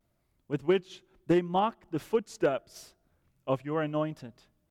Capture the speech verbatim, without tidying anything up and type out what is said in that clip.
with which they mock the footsteps of your anointed.